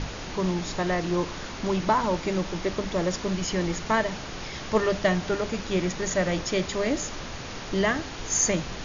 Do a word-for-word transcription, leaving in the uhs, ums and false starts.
con un salario muy bajo, que no cumple con todas las condiciones para. Por lo tanto, lo que quiere expresar ahí Checho es la C.